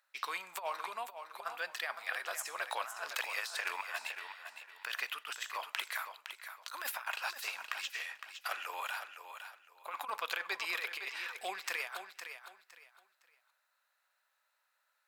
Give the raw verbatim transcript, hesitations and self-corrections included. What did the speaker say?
coinvolgono quando entriamo in relazione con altri esseri umani, perché tutto si complica. Come farla semplice? Allora, qualcuno potrebbe dire che oltre a